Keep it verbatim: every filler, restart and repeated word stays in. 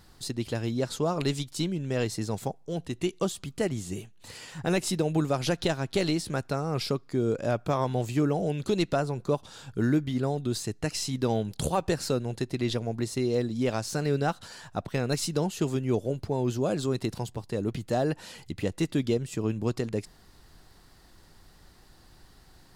C'est déclaré hier soir, les victimes, une mère et ses enfants, ont été hospitalisés. Un accident boulevard Jacquard à Calais ce matin, un choc euh, apparemment violent. On ne connaît pas encore le bilan de cet accident. Trois personnes ont été légèrement blessées, elles, hier à Saint-Léonard, après un accident survenu au rond-point Auzois. Elles ont été transportées à l'hôpital. Et puis à Téteghem, sur une bretelle d'accident.